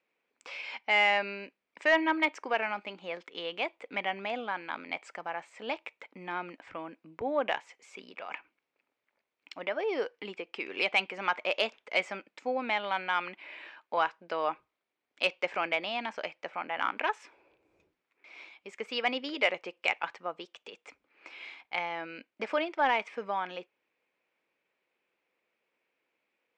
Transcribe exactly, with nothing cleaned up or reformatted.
Um, förnamnet skulle vara någonting helt eget, medan mellannamnet ska vara släktnamn från bådas sidor. Och det var ju lite kul. Jag tänker som att ett är som två mellannamn och att då ett är från den ena och ett är från den andras. Vi ska se vad ni vidare tycker att var viktigt. Um, det får inte vara ett för vanligt